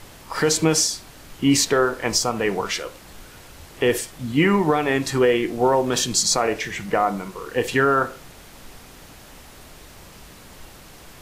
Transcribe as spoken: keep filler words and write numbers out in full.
Christmas, Easter, and Sunday worship. If you run into a World Mission Society Church of God member, if you're